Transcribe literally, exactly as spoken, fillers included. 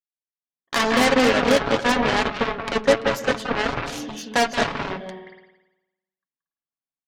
Alderdi horiek izan beharko lukete prozesua sustatzaileek.